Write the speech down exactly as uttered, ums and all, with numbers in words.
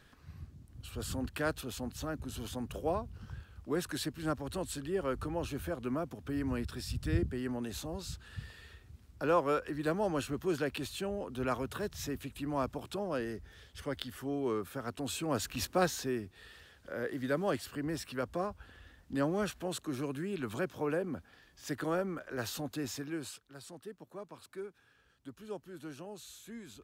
soixante-quatre, soixante-cinq ou soixante-trois? Ou est-ce que c'est plus important de se dire euh, comment je vais faire demain pour payer mon électricité, payer mon essence? Alors euh, évidemment, moi je me pose la question de la retraite, c'est effectivement important et je crois qu'il faut euh, faire attention à ce qui se passe et euh, évidemment exprimer ce qui ne va pas. Néanmoins, je pense qu'aujourd'hui, le vrai problème, c'est quand même la santé. C'est le, la santé, pourquoi? Parce que de plus en plus de gens s'usent